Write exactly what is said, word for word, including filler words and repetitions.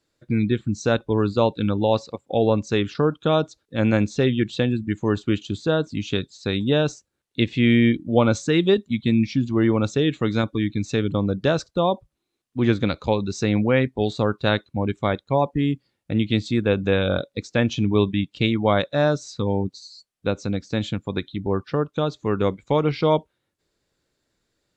in a different set will result in a loss of all unsaved shortcuts, and then save your changes before you switch to sets. You should say yes. If you want to save it, you can choose where you want to save it. For example, you can save it on the desktop. We're just going to call it the same way, Pulsar Tech modified copy. And you can see that the extension will be K Y S. So it's, that's an extension for the keyboard shortcuts for Adobe Photoshop.